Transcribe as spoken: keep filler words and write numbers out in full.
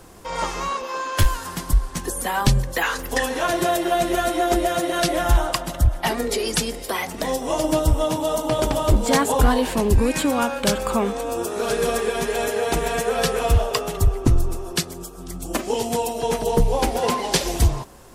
The Sound Doctor. Oh yeah yeah yeah yeah yeah yeah yeah yeah. I'm Jay-Z Batman. Oh, oh, oh, oh, oh, oh, oh, just got it from go to app dot com. Yeah yeah yeah yeah yeah yeah yeah. Oh oh oh oh oh.